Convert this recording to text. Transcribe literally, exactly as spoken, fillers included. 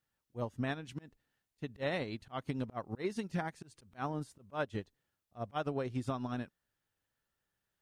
Wealth Management. Today, talking about raising taxes to balance the budget. Uh, by the way, he's online at